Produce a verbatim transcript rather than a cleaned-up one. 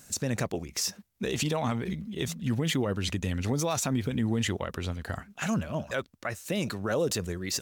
It's been a couple weeks. If you don't have, if your windshield wipers get damaged, when's the last time you put new windshield wipers on the car? I don't know. I think relatively recently.